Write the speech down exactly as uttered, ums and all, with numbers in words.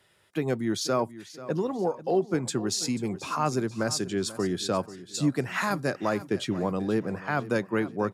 of yourself and a little more open to receiving positive messages for yourself so you can have that life that you want to live and have that great work